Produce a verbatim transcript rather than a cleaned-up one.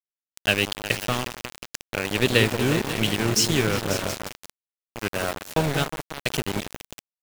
avec F un, euh, il y avait de la F deux, mais il y avait aussi euh, bah, de la Formule un Academy.